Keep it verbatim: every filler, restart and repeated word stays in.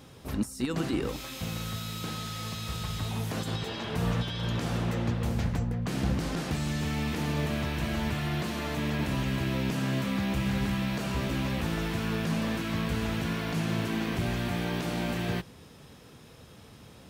and seal the deal.